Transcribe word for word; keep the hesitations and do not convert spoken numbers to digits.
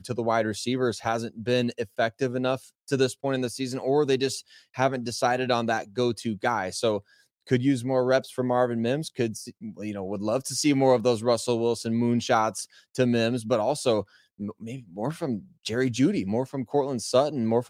to the wide receivers hasn't been effective enough to this point in the season, or they just haven't decided on that go-to guy. So could use more reps for Marvin Mims, could, you know, would love to see more of those Russell Wilson moonshots to Mims, but also maybe more from Jerry Jeudy, more from Cortland Sutton, more